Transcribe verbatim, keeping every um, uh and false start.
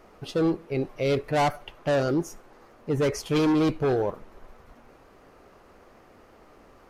Propulsion in aircraft terms is extremely poor.